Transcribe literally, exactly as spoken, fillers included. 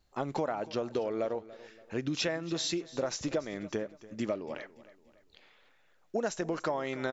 ancoraggio al dollaro, riducendosi drasticamente di valore. Una stablecoin